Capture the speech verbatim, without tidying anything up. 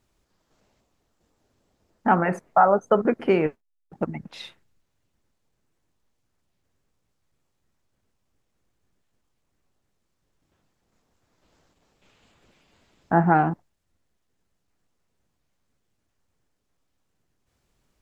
Ah, mas fala sobre o quê, exatamente? Aham.